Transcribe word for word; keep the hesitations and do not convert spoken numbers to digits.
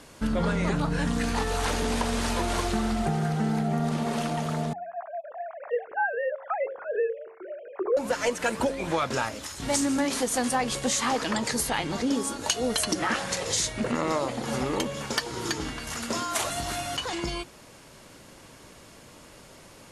Calma aí. Unser Eins kann gucken, wo er bleibt. Wenn du möchtest, dann sage ich Bescheid und dann kriegst du einen riesengroßen Nachtisch. Oh.